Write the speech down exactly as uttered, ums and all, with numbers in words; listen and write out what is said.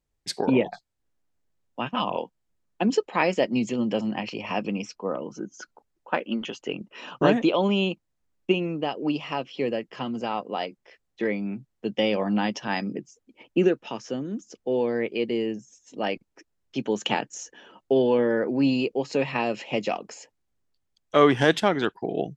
squirrels. Yeah. Wow. I'm surprised that New Zealand doesn't actually have any squirrels. It's quite interesting. Like right? The only thing that we have here that comes out like during the day or nighttime, it's either possums or it is like people's cats. Or we also have hedgehogs. Oh, hedgehogs are cool.